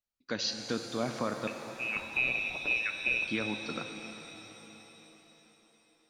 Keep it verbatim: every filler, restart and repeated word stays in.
kas seetõttu ähvardab jahutada?